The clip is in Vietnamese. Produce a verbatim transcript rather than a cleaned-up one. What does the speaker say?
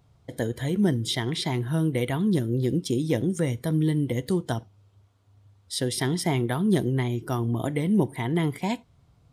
tự thấy mình sẵn sàng hơn để đón nhận những chỉ dẫn về tâm linh để tu tập. Sự sẵn sàng đón nhận này còn mở đến một khả năng khác,